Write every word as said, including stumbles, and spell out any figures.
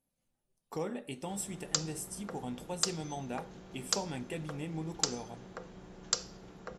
Cole est ensuite investi pour un troisième mandat et forme un cabinet monocolore.